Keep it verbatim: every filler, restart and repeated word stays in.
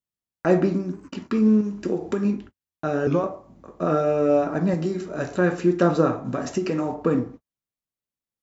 I've been keeping to open it a lot. Uh, I mean, I give a try a few times ah, but still cannot open.